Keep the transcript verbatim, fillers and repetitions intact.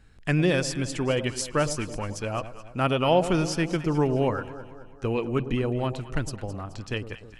And this, Mister Wegg expressly points out, not at all for the sake of the reward, though it would be a want of principle not to take it.